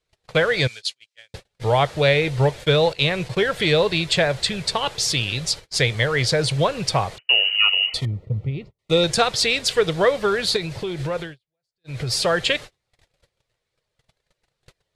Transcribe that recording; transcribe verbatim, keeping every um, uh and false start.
Clarion this weekend. Brockway, Brookville, and Clearfield each have two top seeds. Saint Mary's has one top to compete. The top seeds for the Rovers include brothers Weston Pisarcik,